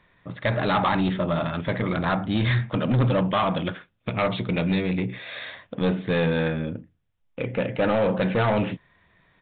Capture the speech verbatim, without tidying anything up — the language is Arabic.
بس كانت العاب عنيفه بقى، انا فاكر الالعاب دي كنا بنضرب بعض ولا ما اعرفش كنا بنعمل ايه. بس آه، ك- كان اه كان فيها عنف.